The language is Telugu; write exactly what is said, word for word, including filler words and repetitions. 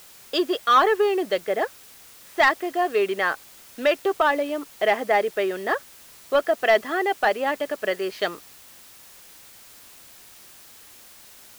ఇది ఆరవేణు దగ్గర శాఖగా వేడిన మెట్టుపాళయం రహదారిపై ఉన్న ఒక ప్రధాన పర్యాటక ప్రదేశం.